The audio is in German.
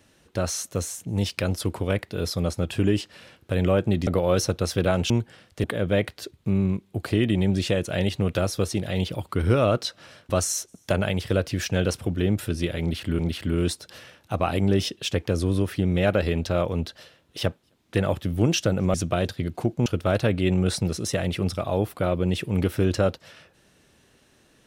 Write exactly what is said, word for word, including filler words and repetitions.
dass das nicht ganz so korrekt ist und dass natürlich bei den Leuten, die die geäußert, dass wir da schon den erweckt, okay, die nehmen sich ja jetzt eigentlich nur das, was ihnen eigentlich auch gehört, was dann eigentlich relativ schnell das Problem für sie eigentlich löst. Aber eigentlich steckt da so, so viel mehr dahinter und ich habe denn auch den Wunsch dann immer, diese Beiträge gucken, einen Schritt weitergehen müssen. Das ist ja eigentlich unsere Aufgabe, nicht ungefiltert